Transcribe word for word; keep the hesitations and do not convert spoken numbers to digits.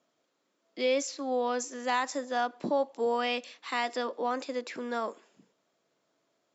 This was that the poor boy had wanted to know.